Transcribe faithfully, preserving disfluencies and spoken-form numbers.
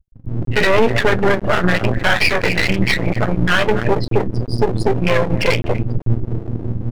Today, Twiglets are manufactured in Aintree by United Biscuits subsidiary Jacobs.